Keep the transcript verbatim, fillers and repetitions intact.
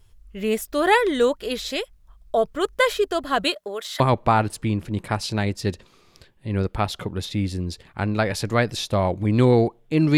রেস্তোরাঁর লোক এসে অপ্রত্যাশিতভাবে ওর সাথে how bad it's been for Newcastle United, you know, the past couple of seasons. And like I said right at the start, we know in